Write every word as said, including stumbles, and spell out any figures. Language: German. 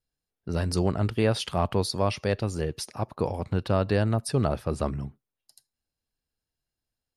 Sein Sohn Andreas Stratos war später selbst Abgeordneter der Nationalversammlung.